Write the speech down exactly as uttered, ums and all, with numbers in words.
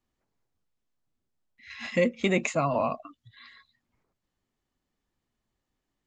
え、秀樹さんは？